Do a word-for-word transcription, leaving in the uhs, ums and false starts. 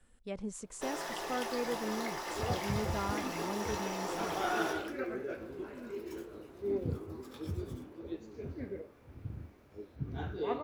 Yet his success was far greater than Matt's, for only God and one good man saw it.